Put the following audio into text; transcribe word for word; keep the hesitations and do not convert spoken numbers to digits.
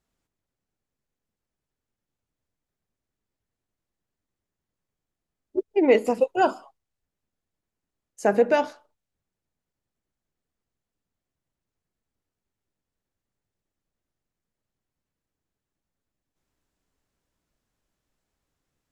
Oui, mais ça fait peur. Ça fait peur.